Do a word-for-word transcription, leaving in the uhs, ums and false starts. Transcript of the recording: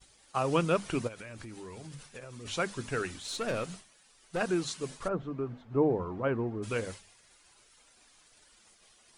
I went up to that anteroom, and the secretary said, "That is the president's door right over there."